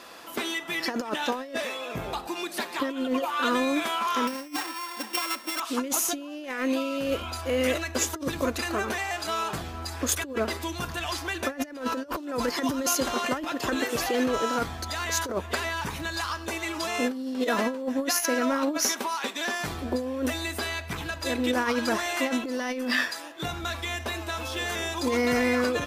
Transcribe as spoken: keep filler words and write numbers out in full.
خدوا عطاير كمل اهو تمام. ميسي يعني اسطورة كرة القدم، اسطورة. وانا زي ما قلت لكم لو بتحبوا ميسي اضغط لايك، بتحبوا كريستيانو اضغط اشتراك. اهو بص يا جماعة، بص جون يا ابن اللعيبة يا ابن اللعيبة.